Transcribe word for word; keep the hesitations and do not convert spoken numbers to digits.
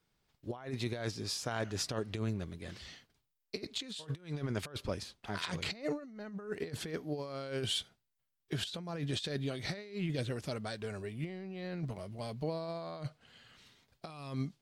Why did you guys decide to start doing them again? It just... Or doing them in the first place, actually. I can't remember if it was... If somebody just said, like, hey, you guys ever thought about doing a reunion? Blah, blah, blah. Um,